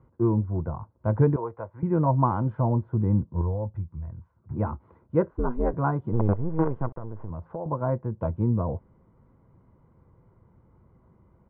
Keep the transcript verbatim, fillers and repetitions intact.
irgendwo da. Dann könnt ihr euch das Video nochmal anschauen zu den Raw Pigments. Ja, jetzt nachher gleich in dem Video, ich habe da ein bisschen was vorbereitet, da gehen wir auch